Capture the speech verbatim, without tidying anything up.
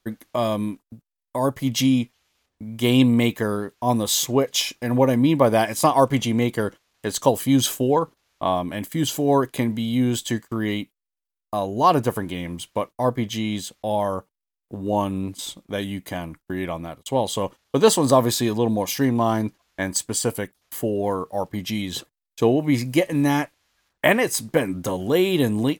um, R P G game maker on the Switch. And what I mean by that, it's not R P G Maker, it's called Fuse four. Um, and Fuse four can be used to create a lot of different games, but R P Gs are ones that you can create on that as well. So, but this one's obviously a little more streamlined and specific for R P Gs. So we'll be getting that, and it's been delayed and le-